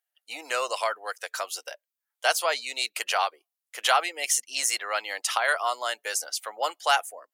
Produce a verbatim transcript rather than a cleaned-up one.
You know the hard work that comes with it. That's why you need Kajabi. Kajabi makes it easy to run your entire online business from one platform